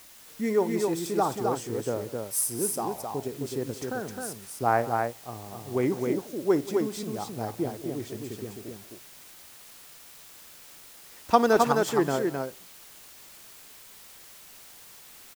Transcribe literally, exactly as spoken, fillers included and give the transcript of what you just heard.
运用一些希腊哲学的词藻或者一些的 terms 来来啊、呃、维护为基督信仰来辩护，为神学辩护。他们的尝试呢？